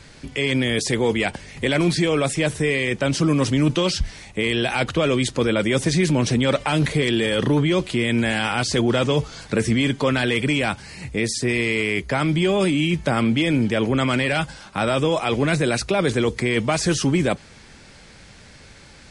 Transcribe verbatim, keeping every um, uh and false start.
En eh, Segovia. El anuncio lo hacía hace tan solo unos minutos el actual obispo de la diócesis, Monseñor Ángel Rubio, quien eh, ha asegurado recibir con alegría ese cambio y también, de alguna manera, ha dado algunas de las claves de lo que va a ser su vida.